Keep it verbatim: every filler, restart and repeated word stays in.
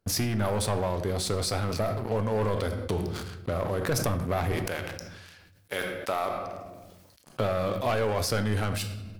siinä osavaltiossa, jossa häneltä on odotettu oikeastaan vähiten. Että ää, Iowassa ja New